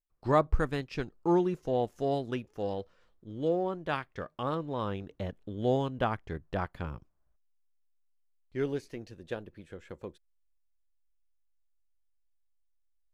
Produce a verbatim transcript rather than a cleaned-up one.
grub prevention, early fall, fall, late fall. Lawn Doctor, online at lawn doctor dot com. You're listening to the John DePetro Show, folks.